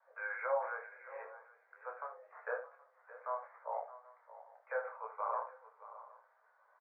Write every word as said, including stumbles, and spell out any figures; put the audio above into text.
de Georges Villiers, soixante-dix-sept cinq cent quatre-vingts.